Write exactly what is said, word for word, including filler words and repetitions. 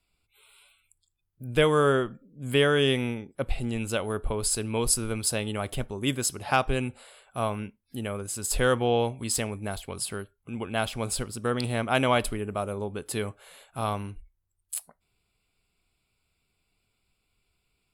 there were varying opinions that were posted, most of them saying, you know, I can't believe this would happen. Um, you know, this is terrible. We stand with National Weather Service, National Weather Service of Birmingham. I know I tweeted about it a little bit too. Um,